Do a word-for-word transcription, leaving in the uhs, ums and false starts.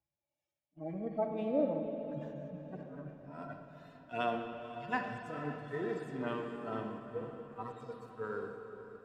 Oh, how about you? um, yeah, so I'm curious to know um, your process for